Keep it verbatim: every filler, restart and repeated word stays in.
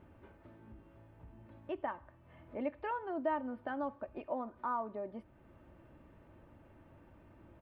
Итак, электронная ударная установка Ion Audio